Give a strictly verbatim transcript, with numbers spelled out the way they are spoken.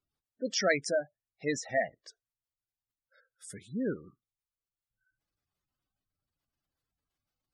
the traitor his head. For you,